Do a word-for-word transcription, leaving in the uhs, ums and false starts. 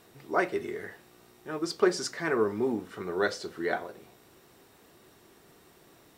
like it here. You know, this place is kind of removed from the rest of reality.